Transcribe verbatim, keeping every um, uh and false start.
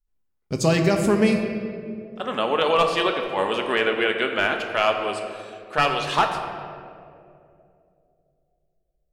That's all you got for me? I don't know. What, what else are you looking for? It was a great, we had a good match. Crowd was, crowd was hot.